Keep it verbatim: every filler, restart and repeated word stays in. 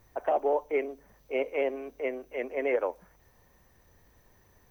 a cabo en, en, en, en enero.